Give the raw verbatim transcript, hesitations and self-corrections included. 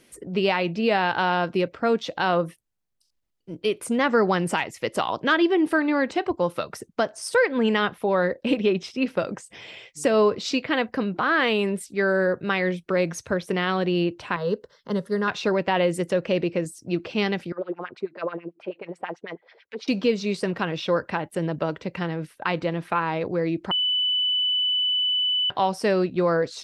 the idea of the approach of it's never one size fits all, not even for neurotypical folks, but certainly not for A D H D folks. So she kind of combines your Myers-Briggs personality type. And if you're not sure what that is, it's okay, because you can, if you really want to, go on and take an assessment. But she gives you some kind of shortcuts in the book to kind of identify where you probably also your